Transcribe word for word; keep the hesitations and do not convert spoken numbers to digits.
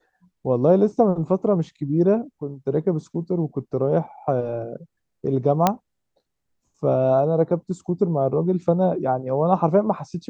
والله لسه من فترة مش كبيرة كنت راكب سكوتر وكنت رايح آه، الجامعة. فأنا ركبت سكوتر مع الراجل، فأنا يعني هو أنا حرفيا ما حسيتش